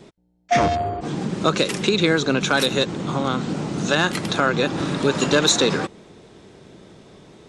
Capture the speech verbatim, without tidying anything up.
Okay, Pete here is going to try to hit, hold on, that target with the Devastator.